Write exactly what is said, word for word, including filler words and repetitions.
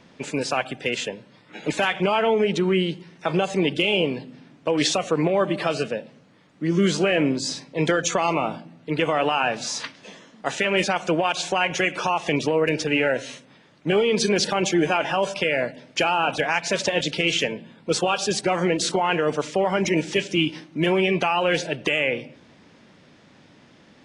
from this occupation. In fact, not only do we have nothing to gain, but we suffer more because of it. We lose limbs, endure trauma, and give our lives. Our families have to watch flag-draped coffins lowered into the earth. Millions in this country without health care, jobs, or access to education must watch this government squander over four hundred fifty million dollars a day